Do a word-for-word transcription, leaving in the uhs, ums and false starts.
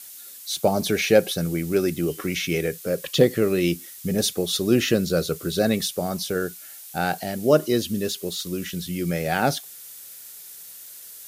sponsorships, and we really do appreciate it, but particularly Municipal Solutions as a presenting sponsor. Uh, and what is Municipal Solutions, you may ask?